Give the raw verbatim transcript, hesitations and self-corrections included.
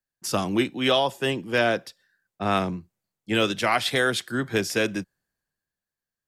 song. We we all think that, um, you know, the Josh Harris group has said that